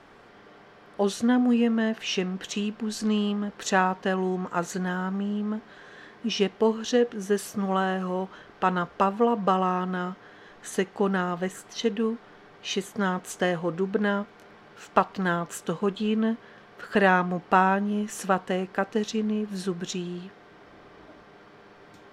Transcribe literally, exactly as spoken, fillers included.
Oznamujeme všem příbuzným, přátelům a známým, že pohřeb zesnulého pana Pavla Balána se koná ve středu šestnáctého dubna v patnáct hodin v chrámu Páně svaté Kateřiny v Zubří.